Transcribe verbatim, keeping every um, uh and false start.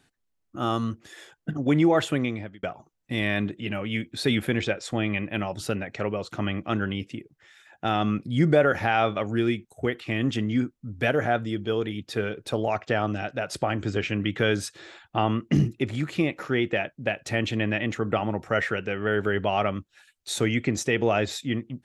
Um, when you are swinging a heavy bell and, you know, you say you finish that swing and, and all of a sudden that kettlebell is coming underneath you, um, you better have a really quick hinge, and you better have the ability to, to lock down that, that spine position, because, um, if you can't create that, that tension and that intra-abdominal pressure at the very, very bottom, so you can stabilize, you